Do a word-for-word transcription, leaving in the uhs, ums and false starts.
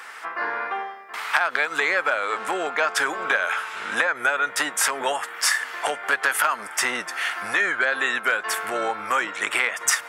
Herren lever, våga tro det. Lämna den tid som gått. Hoppet är framtid. Nu är livet vår möjlighet.